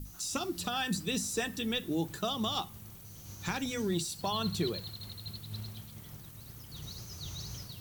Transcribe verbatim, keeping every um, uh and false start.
Sometimes this sentiment will come up. How do you respond to it?